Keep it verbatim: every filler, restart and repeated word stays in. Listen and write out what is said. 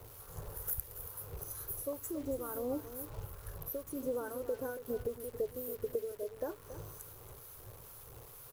सूक्ष्म जीवाणु सूक्ष्म जीवाणु तथा खेती की प्रति प्रतिरोधकता